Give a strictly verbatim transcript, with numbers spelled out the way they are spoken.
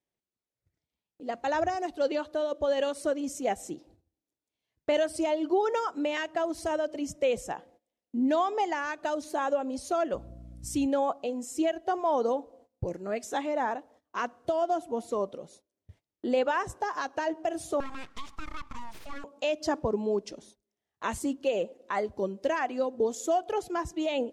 Y la palabra de nuestro Dios Todopoderoso dice así: pero si alguno me ha causado tristeza, no me la ha causado a mí solo, sino en cierto modo, por no exagerar, a todos vosotros. Le basta a tal persona esta reprensión hecha por muchos. Así que, al contrario, vosotros más bien